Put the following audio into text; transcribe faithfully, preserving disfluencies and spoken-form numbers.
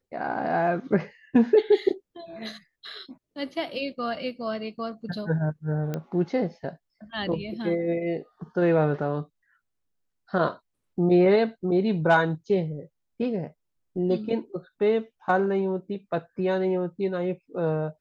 यार। अच्छा, एक और एक और एक और पूछो। हाँ, हाँ, पूछे अच्छा। आ तो रही है, हाँ। ये तो ये बात बताओ। हाँ, मेरे मेरी ब्रांचें हैं, ठीक है, हम्म। लेकिन उस पे फल नहीं होती, पत्तियां नहीं होती, ना ही